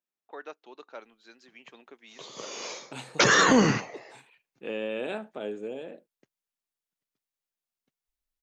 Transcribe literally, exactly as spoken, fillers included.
corda toda, cara, no duzentos e vinte, eu nunca vi isso, cara. É, rapaz, é...